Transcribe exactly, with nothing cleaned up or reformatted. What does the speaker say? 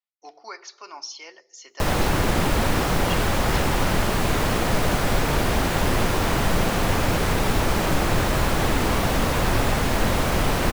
Au coût exponentiel, c'est-à-dire